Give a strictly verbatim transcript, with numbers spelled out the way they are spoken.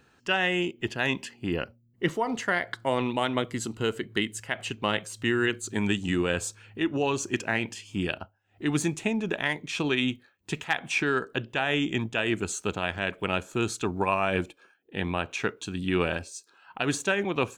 Day, it ain't here. If one track on Mind Monkeys and Perfect Beats captured my experience in the U S, it was It Ain't Here. It was intended actually to capture a day in Davis that I had when I first arrived in my trip to the U S. I was staying with a